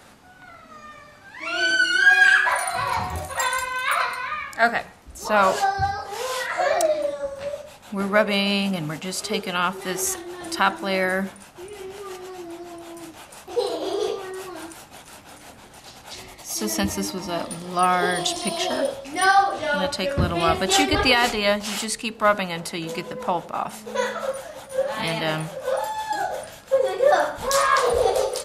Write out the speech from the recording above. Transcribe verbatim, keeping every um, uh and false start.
Okay, so we're rubbing and we're just taking off this top layer. So since this was a large picture, it's going to take a little while. But you get the idea. You just keep rubbing until you get the pulp off. And um,